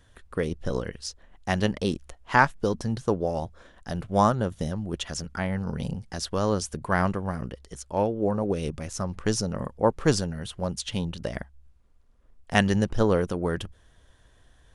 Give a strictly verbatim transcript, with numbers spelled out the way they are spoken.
gray pillars, and an eighth, half built into the wall, and one of them which has an iron ring, as well as the ground around it, is all worn away by some prisoner or prisoners once chained there. And in the pillar the word